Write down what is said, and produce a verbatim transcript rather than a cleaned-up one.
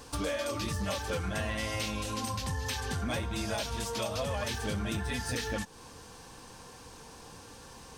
Well, it's not for me. Maybe life just got away from me due to com-